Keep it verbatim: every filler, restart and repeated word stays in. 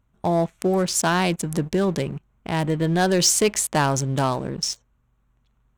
all four sides of the building added another six thousand dollars.